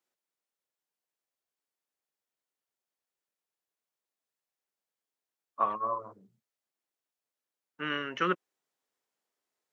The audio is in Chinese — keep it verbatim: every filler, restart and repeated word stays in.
哦，嗯，就是